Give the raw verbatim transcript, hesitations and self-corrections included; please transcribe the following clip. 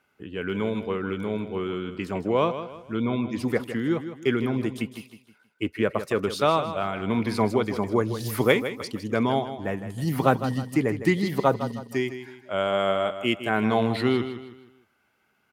Il y a le nombre, le nombre des envois, le nombre des ouvertures et le nombre des clics. Et puis à partir de ça, ben, le nombre des envois, des envois livrés, parce qu'évidemment, la livrabilité, la délivrabilité euh, est un enjeu